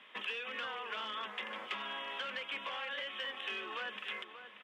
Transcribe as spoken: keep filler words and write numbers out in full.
do no wrong. So Nicky boy, listen to us.